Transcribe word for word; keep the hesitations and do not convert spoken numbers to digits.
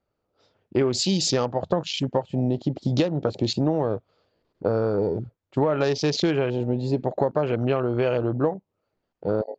Et aussi, c'est important que je supporte une équipe qui gagne parce que sinon, euh, euh, tu vois, la S S E, je, je me disais pourquoi pas, j'aime bien le vert et le blanc. Euh,